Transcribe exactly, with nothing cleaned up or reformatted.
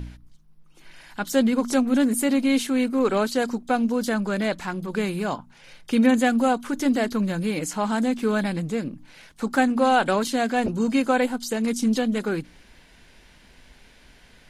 앞서 미국 정부는 세르게이 쇼이구 러시아 국방부 장관의 방북에 이어 김 위원장과 푸틴 대통령이 서한을 교환하는 등 북한과 러시아 간 무기거래 협상이 진전되고 있다.